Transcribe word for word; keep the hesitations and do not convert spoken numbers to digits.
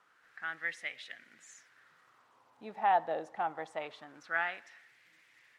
Conversations. You've had those conversations, right?